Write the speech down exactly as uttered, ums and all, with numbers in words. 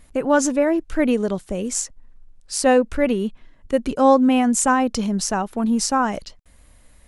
It was a very pretty little face, so pretty that the old man sighed to himself when he saw it.